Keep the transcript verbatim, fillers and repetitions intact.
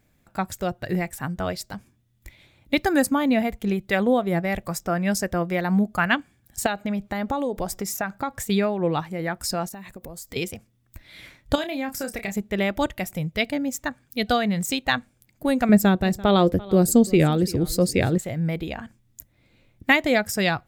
kaksituhattayhdeksäntoista. Nyt on myös mainio hetki liittyä Luovia-verkostoon, jos et ole vielä mukana. Saat nimittäin paluupostissa kaksi joululahjajaksoa sähköpostiisi. Toinen jaksoista käsittelee podcastin tekemistä ja toinen sitä, kuinka me saataisiin palautettua sosiaalisuus sosiaaliseen mediaan. Näitä jaksoja